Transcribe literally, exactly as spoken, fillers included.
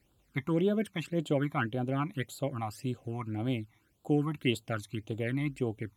Victoria ਵਿੱਚ ਪਿਛਲੇ ਚੌਵੀ ਘੰਟਿਆਂ ਦੌਰਾਨ ਇੱਕ ਸੌ ਉਣਾਸੀ ਹੋਰ ਨਵੇਂ ਕੋਵਿਡ ਕੇਸ ਦਰਜ ਕੀਤੇ ਗਏ ਨੇ, ਜੋ ਕਿ